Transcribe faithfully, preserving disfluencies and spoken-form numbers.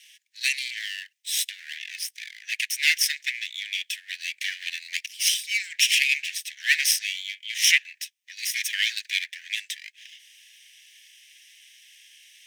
linear story is there. Like, it's not something that you need to really go in and make these huge changes to. Honestly, you, you shouldn't. At least that's how I looked at it going into it.